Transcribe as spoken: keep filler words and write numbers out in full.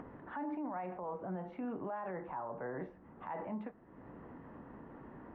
Hunting rifles in the two latter calibers had inter